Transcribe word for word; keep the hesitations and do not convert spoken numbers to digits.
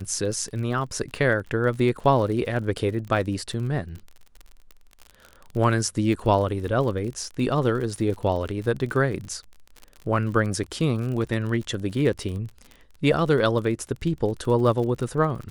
consists in the opposite character of the equality advocated by these two men. One is the equality that elevates, the other is the equality that degrades. One brings a king within reach of the guillotine, the other elevates the people to a level with the throne.